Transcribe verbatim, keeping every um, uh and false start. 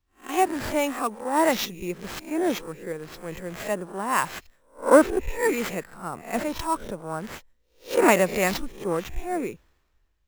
I have been saying how glad I should be if the Skinners were here this winter instead of last, or if the Perrys had come, as they talked of once. She might have danced with George Perry.